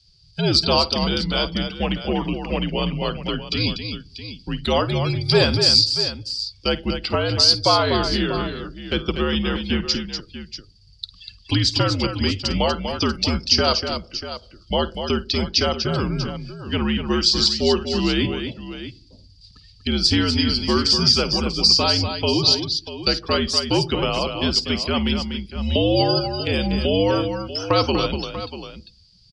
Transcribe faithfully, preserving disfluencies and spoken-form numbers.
In his document, Matthew twenty-four, twenty-one, Mark thirteen, regarding events that would transpire here at the very near future. Please turn with me to Mark thirteenth chapter. Mark thirteenth chapter. We're going to read verses four through eight. It is here in these verses that one of the signposts that Christ spoke about is becoming more and more prevalent.